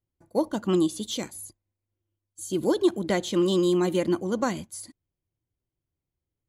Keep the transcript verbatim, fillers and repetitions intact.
как мне сейчас. Сегодня удача мне неимоверно улыбается.